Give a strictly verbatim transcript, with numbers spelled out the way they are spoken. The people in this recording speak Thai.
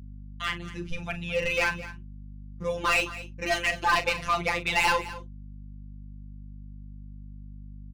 อ่านหนังสือพิมพ์วันนี้เรียงรู้ไหมเรื่องนั้นกลายเป็นข่าวใหญ่ไปแล้ว